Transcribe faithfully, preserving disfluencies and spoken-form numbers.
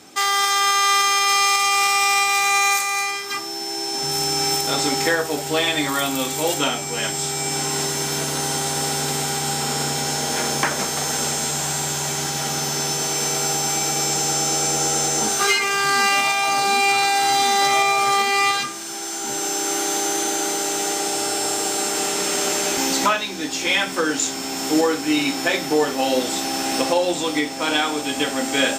Now some careful planning around those hold-down clamps. Cutting the chamfers for the pegboard holes. The holes will get cut out with a different bit.